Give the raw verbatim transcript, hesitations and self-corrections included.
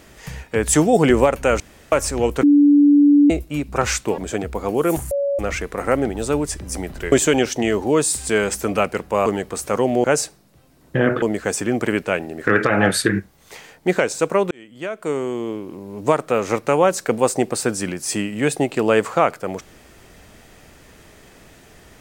Ці ўвогуле варта ажыццяўляць у аўтарытэце і пра што? Мы сёння пагаворым в нашай праграме. Мяне завуць Дмітрый. Мой сённяшні госць, стендапер па комік па-старому Міхась. Міхась Ілін, прывітанне. Прывітанне ўсім. Міхась, сапраўды, як варта жартаваць, каб вас не пасадзілі? Ці ёсць нейкі лайфхак? Таму што